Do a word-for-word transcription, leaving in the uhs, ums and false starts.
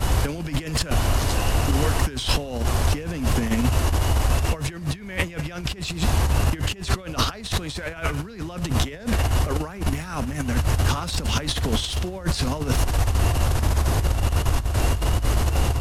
then we'll begin to work this whole giving thing. Or if you're do marry, you have young kids, you, your kids grow into high school, you say, I would really love to give, but right now, man, the cost of high school sports and all the